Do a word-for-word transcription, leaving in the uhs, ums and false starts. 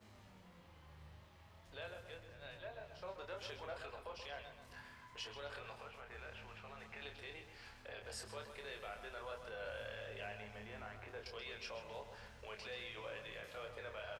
لا لا لا لا ان شاء الله ده مش هيكون اخر نقاش، يعني مش هيكون اخر نقاش، ما تقلقش، وان شاء الله نتكلم تاني بس في وقت كده يبقى عندنا الوقت يعني مليان عن كده شويه ان شاء الله، وتلاقي الوقت يعني هنا بقى